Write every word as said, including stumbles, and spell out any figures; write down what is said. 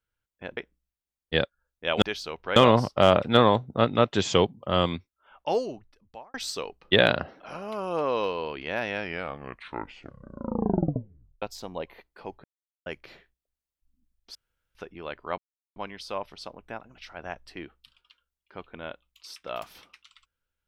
Yeah. Right? Yeah. Yeah. Dish soap, right? No, no, uh, no, no, not not dish soap. Um. Oh, bar soap. Yeah. Oh, yeah, yeah, yeah. I'm gonna try some. Got some like coconut, like that you like rub on yourself or something like that. I'm gonna try that too. Coconut stuff.